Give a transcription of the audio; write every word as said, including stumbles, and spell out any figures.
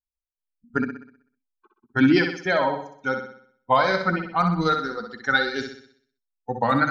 beleef self dat baie van die antwoorde wat te kry is op ander